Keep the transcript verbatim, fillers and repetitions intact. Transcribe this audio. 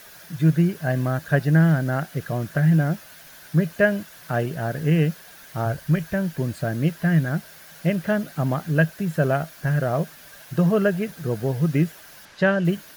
ᱡᱩᱫᱤ ᱟᱭᱢᱟ ᱠᱷᱟᱡᱱᱟ ᱟᱱᱟᱜ ᱮᱠᱟᱩᱱᱴ ᱛᱟᱦᱮᱱᱟ, ᱢᱤᱫᱴᱟᱝ ᱟᱭ ᱟᱨ ᱮ ᱟᱨ ᱢᱤᱫᱴᱟᱝ ᱯᱩᱱᱥᱟᱭ ᱢᱤᱛ ᱛᱟᱦᱮᱱᱟ, ᱮᱱᱠᱷᱟᱱ ᱟᱢᱟᱜ ᱞᱟᱹᱠᱛᱤ ᱥᱟᱞᱟᱜ ᱴᱟᱨᱦᱟᱣ ᱫᱚᱦᱚ ᱞᱟᱹᱜᱤᱫ ᱨᱚᱵᱚ ᱦᱩᱫᱤᱥ ᱪᱟᱞ ᱤᱪ